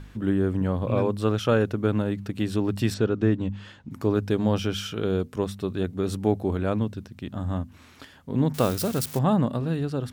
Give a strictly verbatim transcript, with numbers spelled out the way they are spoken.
блює в нього, а от залишає тебе на такій золотій середині, коли ти можеш просто якби збоку глянути, такий, ага, ну так, зараз погано, але я зараз